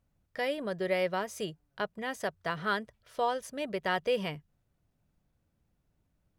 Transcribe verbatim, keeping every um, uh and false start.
कई मदुरैवासी अपना सप्ताहांत फॉल्स में बिताते हैं।